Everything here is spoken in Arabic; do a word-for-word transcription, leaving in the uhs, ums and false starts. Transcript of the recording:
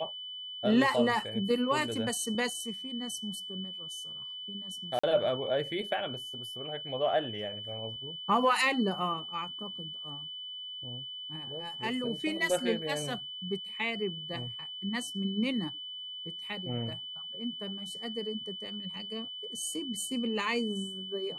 صح؟ قل لا خالص لا يعني في كل دلوقتي، ده. بس بس في ناس مستمرة الصراحة، في ناس انا مستمرة. بقى أبو... اي في فعلا، بس بس بقول لك الموضوع قل يعني، فاهم قصدي؟ هو قل اه اعتقد اه مم. آه، آه، بس قال بس ان وفي شاء الله ناس خير للأسف يعني. بتحارب ده، مم. ح- ناس مننا بتحارب مم. ده. طب انت مش قادر انت تعمل حاجة، سيب سيب اللي عايز